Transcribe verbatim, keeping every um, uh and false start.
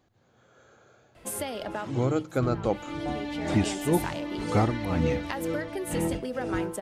Город Конотоп. Песок в кармане.